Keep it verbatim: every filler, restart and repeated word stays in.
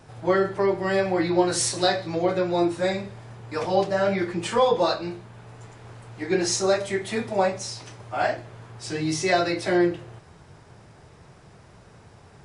word program where you want to select more than one thing, you hold down your control button, you're going to select your two points, alright? So you see how they turned